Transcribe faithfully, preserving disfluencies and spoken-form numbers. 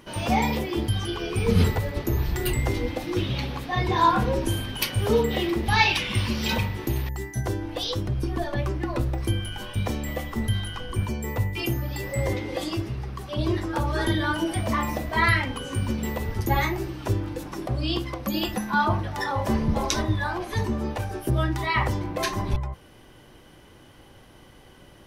Out of our lungs contract.